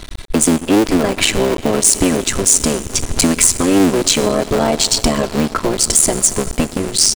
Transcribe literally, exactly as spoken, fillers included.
is an intellectual or spiritual state, to explain which you are obliged to have recourse to sensible figures.